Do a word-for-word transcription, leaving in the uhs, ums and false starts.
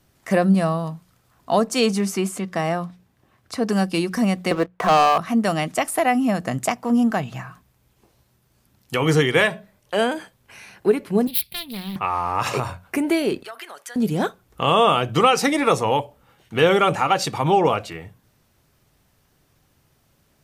그럼요. 어찌 잊을 수 있을까요? 초등학교 육 학년 때부터 한동안 짝사랑해오던 짝꿍인걸요. 여기서 일해? 어, 우리 부모님 식당이야. 아. 근데 여긴 어쩐 일이야? 어, 누나 생일이라서 매형이랑 다 같이 밥 먹으러 왔지.